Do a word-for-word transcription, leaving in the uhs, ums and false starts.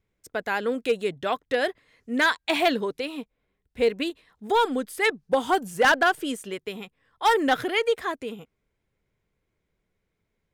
اسپتالوں کے یہ ڈاکٹر نااہل ہوتے ہیں، پھر بھی وہ مجھ سے بہت زیادہ فیس لیتے ہیں اور نخرے دکھاتے ہیں۔